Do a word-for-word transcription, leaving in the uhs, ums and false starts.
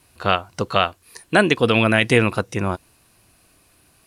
かとか、なんで子供が泣いているのかっていうのは